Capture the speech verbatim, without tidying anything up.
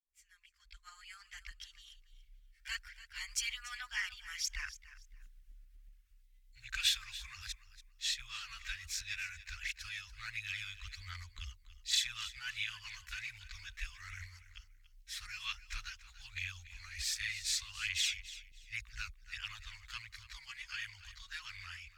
その御言葉を読んだときに深く感じるものがありました。にかしょのこの主はあなたに告げられた人よ、何が良いことなのか。主は何をあなたに求めておられるのか。それはただ公義を行い、誠実を愛し、陸だってあなたの神と共に歩むことではない。